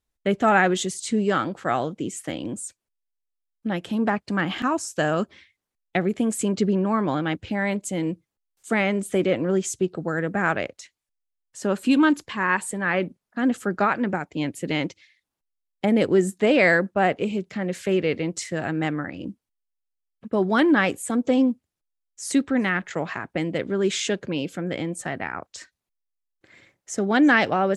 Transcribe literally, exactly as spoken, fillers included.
They thought I was just too young for all of these things. When I came back to my house, though, everything seemed to be normal, and my parents and friends, they didn't really speak a word about it. So a few months passed, and I'd kind of forgotten about the incident, and it was there, but it had kind of faded into a memory. But one night, something supernatural happened that really shook me from the inside out. So one night while I was